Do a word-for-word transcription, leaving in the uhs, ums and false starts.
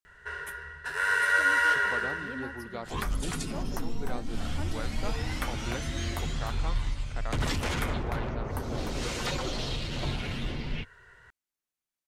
Przykładami niewulgarnych są wyrazy błęda, omlet, kokaka, karaka, łajza.